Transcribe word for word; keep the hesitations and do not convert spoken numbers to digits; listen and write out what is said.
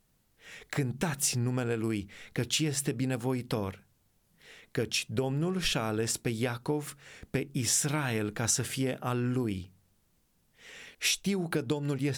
Cântați numele Lui, căci este binevoitor, căci Domnul și-a ales pe Iacov, pe Israel, ca să fie al Lui. Știu că Domnul este